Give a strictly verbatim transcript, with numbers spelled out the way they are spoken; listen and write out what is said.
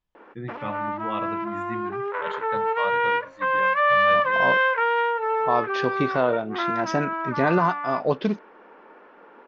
Dedik ben bunu bu arada bir izleyeyim dedim. Gerçekten harika bir diziydi ya. Mükemmeldi yani. A- Abi çok iyi karar vermişsin. Ya sen genelde ha- o tür